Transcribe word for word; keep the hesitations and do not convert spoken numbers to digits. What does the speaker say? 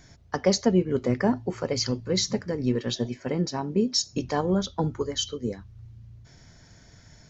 Aquesta biblioteca ofereix el préstec de llibres de diferents àmbits i taules on poder estudiar.